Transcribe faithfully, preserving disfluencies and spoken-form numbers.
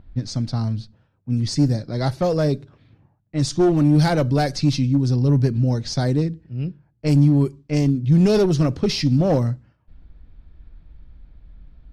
sometimes when you see that. Like I felt like in school when you had a black teacher, you was a little bit more excited, mm-hmm. and you and you know that was going to push you more.